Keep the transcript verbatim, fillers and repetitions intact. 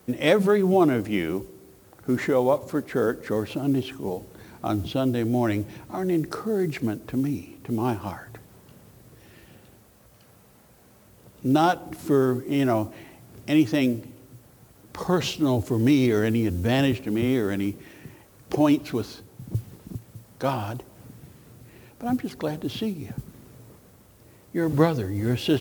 And every one of you who show up for church or Sunday school on Sunday morning are an encouragement to me, to my heart. Not for, you know, anything personal for me or any advantage to me or any points with God, but I'm just glad to see you. You're a brother, you're a sister.